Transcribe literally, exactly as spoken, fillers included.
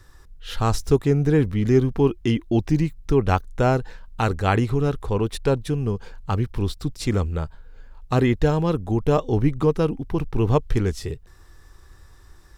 স্বাস্থ্যকেন্দ্রের বিলের ওপর এই অতিরিক্ত ডাক্তার আর গাড়িঘোড়ার খরচটার জন্য আমি প্রস্তুত ছিলাম না, আর এটা আমার গোটা অভিজ্ঞতার ওপর প্রভাব ফেলেছে।